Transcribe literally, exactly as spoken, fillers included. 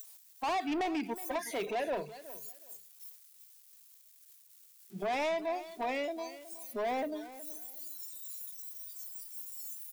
Ah, dime mi puntaje, claro. Bueno, bueno, bueno.